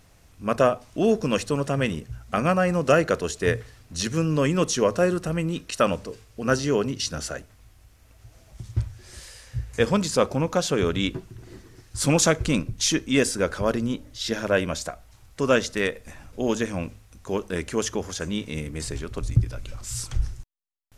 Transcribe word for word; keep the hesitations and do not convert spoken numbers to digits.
また多くの人のために贖いの代価として自分の命を与えるために来たのと同じようにしなさい。え本日はこの箇所よりその借金主イエスが代わりに支払いましたと題して王ジェヒョン教師候補者にメッセージを取り次いでいただきます。